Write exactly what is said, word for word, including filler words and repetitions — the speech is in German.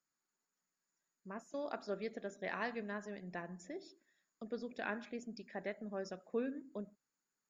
Massow absolvierte das Realgymnasium in Danzig und besuchte anschließend die Kadettenhäuser Kulm und